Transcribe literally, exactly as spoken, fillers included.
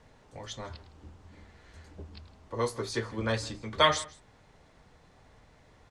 Можно просто всех выносить. Ну, потому что